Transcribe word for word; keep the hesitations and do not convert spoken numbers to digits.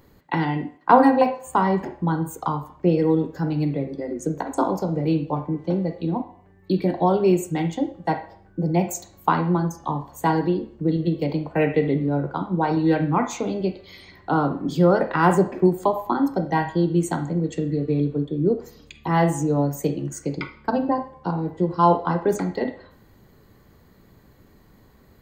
And I would have like five months of payroll coming in regularly. So that's also a very important thing that, you know, you can always mention that the next five months of salary will be getting credited in your account while you are not showing it um, here as a proof of funds, but that will be something which will be available to you as your savings schedule. Coming back uh, to how I presented,